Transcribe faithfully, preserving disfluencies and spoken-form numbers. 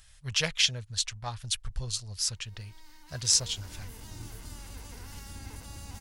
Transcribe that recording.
rejection of Mister Boffin's proposal of such a date and to such an effect.